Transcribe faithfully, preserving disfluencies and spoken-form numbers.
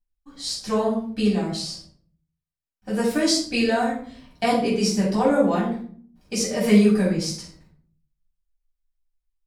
strong pillars. The first pillar, and it is the taller one, is the Eucharist.